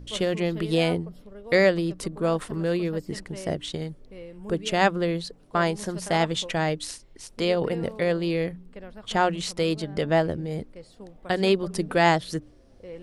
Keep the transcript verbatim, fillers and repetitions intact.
Children began early to grow familiar with this conception, but travelers find some savage tribes still in the earlier childish stage of development, unable to grasp the